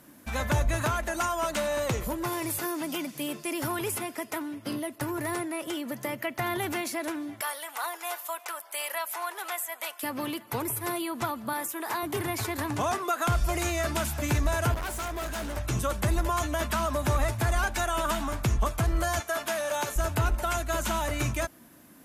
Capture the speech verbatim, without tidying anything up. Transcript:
घाट लावांगे हमारे सामने गिनती तेरी होली से खत्म इला टूरा नहीं बता कटाले बेशरम कल माने फोटो तेरा फोन में से देखा बोली कौन सा यो बाबा सुन आगे रशरम हम मगापनी है मस्ती मेरा भाषा मगन जो दिल मानना काम वो है करा करा हम हो तन्ने तेरा सब बाता का सारी क्या